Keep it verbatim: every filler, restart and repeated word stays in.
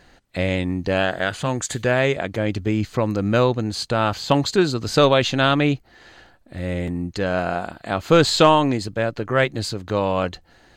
And uh, our songs today are going to be from the Melbourne Staff Songsters of the Salvation Army. And uh, our first song is about the greatness of God.